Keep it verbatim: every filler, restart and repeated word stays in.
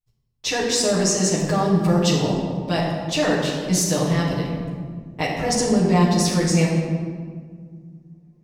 Church services have gone virtual, but church is still happening. At Prestonwood Baptist, for example,